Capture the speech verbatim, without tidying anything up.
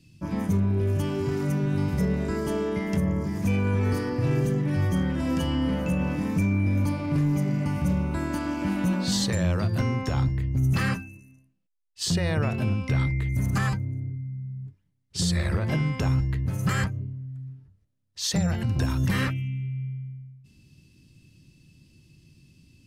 Sarah and Duck. Sarah and Duck. Sarah and Duck. Sarah and Duck.